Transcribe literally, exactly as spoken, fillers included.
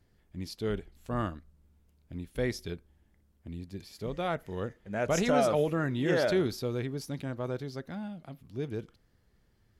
and he stood firm, and he faced it, and he did, still died for it. And that's but he tough. was older in years yeah. too, so that he was thinking about that too. He's like, ah, I've lived it.